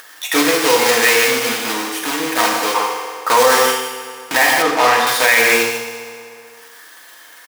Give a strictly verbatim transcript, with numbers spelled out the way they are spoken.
Student organizations include Student Council, C O U R S, National Honor Society,